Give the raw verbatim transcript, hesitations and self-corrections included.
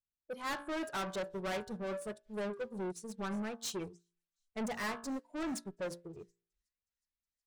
It had for its object the right to hold such political beliefs as one might choose, and to act in accordance with those beliefs.